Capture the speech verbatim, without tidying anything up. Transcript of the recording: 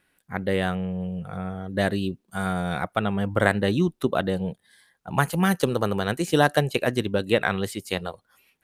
ada yang, eee, dari, eee, apa namanya, beranda YouTube, ada yang macam-macam teman-teman. Nanti silakan cek aja di bagian analisis channel.